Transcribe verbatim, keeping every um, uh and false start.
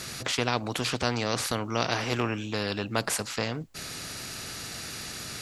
مش يلعب مطوشة تانية اصلا ولا اهله لل- للمكسب، فاهم؟